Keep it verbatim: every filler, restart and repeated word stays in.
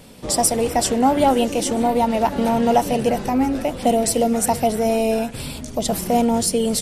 O sea, se lo dice a su novia, o bien que su novia me va, no, no lo hace él directamente, pero sí los mensajes de pues obscenos y